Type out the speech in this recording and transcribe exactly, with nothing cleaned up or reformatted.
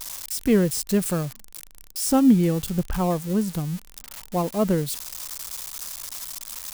Spirits differ. Some yield to the power of wisdom, while others